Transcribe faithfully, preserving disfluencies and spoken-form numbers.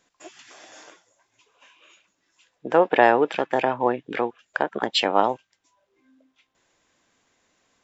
Доброе утро, дорогой друг, как ночевал?